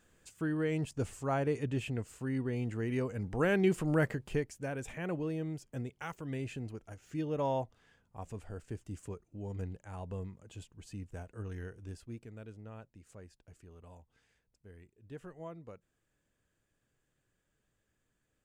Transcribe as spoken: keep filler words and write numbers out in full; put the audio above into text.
It's Free Range, the Friday edition of Free Range Radio, and brand new from Record Kicks, that is Hannah Williams and the Affirmations with I Feel It All off of her fifty Foot Woman album. I just received that earlier this week, and that is not the Feist I Feel It All. It's a very different one, but